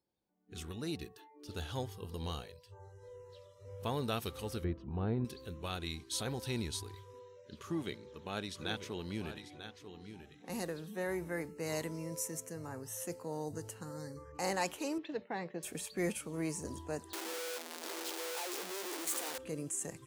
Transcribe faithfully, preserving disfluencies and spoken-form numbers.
is related to the health of the mind. Falun Dafa cultivates mind and body simultaneously, improving the body's natural immunity. natural immunity. I had a very, very bad immune system. I was sick all the time. And I came to the practice for spiritual reasons, but I immediately stopped getting sick.